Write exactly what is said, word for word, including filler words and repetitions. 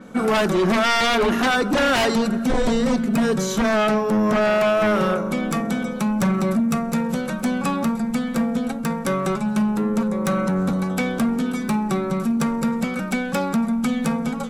وجه الحقايق فيك متشوه